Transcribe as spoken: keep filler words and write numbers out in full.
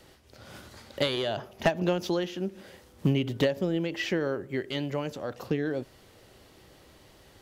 a uh, tap and go installation, you need to definitely make sure your end joints are clear of